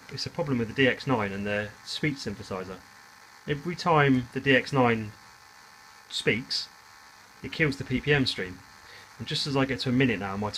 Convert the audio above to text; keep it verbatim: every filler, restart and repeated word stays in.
It's a problem with the D X nine and their speech synthesizer. Every time the D X nine speaks, it kills the P P M stream. And just as I get to a minute now, my